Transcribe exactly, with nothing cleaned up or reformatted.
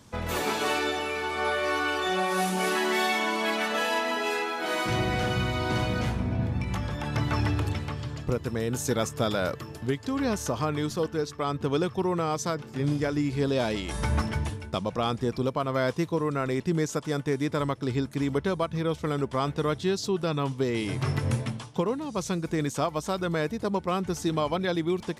ප්‍රථමයෙන් සිරස්තල වික්ටෝරියා සහ New south Wales ප්‍රාන්තවල corona ආසාදිතයින් යලි ඉහළයි. තම ප්‍රාන්තය තුළ පනවා ඇති කොරෝනා නීති මේ සතියන්තයේදී තරමක් ලිහිල් කිරීමට බටහිර ඔස්ට්‍රේලියානු ප්‍රාන්ත රාජ්‍ය සූදානම් වෙයි. කොරෝනා වසංගතය නිසා වසාදම ඇති තම ප්‍රාන්ත සීමාවන් යලි විවෘත